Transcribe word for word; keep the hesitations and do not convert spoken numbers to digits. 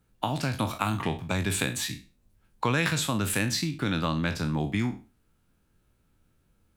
Altijd nog aankloppen bij Defensie. Collega's van Defensie kunnen dan met een mobiel